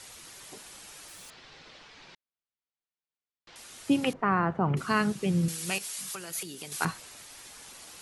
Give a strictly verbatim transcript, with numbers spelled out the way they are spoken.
ที่มีตาสองข้างเป็นไม่คนละสีกันปะ